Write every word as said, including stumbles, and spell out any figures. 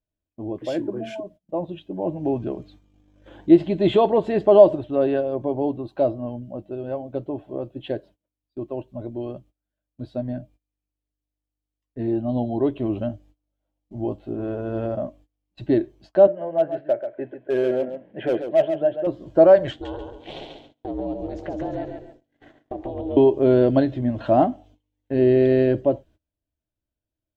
Вот, спасибо поэтому большое. В данном случае это можно было делать. Если какие-то еще вопросы есть, пожалуйста, господа, я по поводу сказанного, это я готов отвечать. Из-за того, что как бы, мы с вами и на новом уроке уже. Вот. Теперь, сказано у нас здесь так. Это, это, еще раз, наша, значит, вторая мишна. Вот, мы сказали по поводу молитвы Минха. Под